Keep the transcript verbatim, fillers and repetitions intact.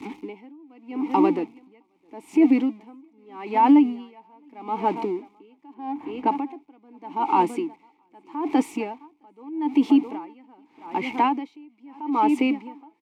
नेहरू वर्यम् अवदत् तस्य विरुद्धं न्यायालयीयः क्रमः तु एकः कपटप्रबन्धः आसीत् तथा तस्य पदोन्नतिः प्रायः अष्टादशेभ्यः मासेभ्यः